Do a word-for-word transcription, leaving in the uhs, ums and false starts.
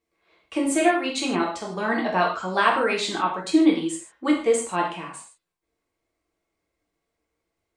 Consider reaching out to learn about collaboration opportunities with this podcast.